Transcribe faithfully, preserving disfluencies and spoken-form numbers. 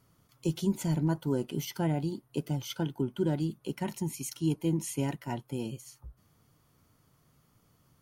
Ekintza armatuek euskarari eta euskal kulturari ekartzen zizkieten zeharka-alteez.